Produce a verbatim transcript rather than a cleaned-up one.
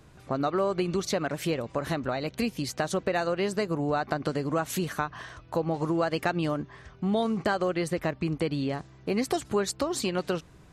Cuando hablo de industria me refiero, por ejemplo, a electricistas, operadores de grúa, tanto de grúa fija como grúa de camión, montadores de carpintería. En estos puestos y en otros